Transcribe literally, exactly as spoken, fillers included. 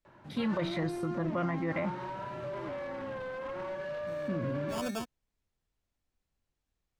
Kim başarısıdır bana göre? Hmm. Yani ben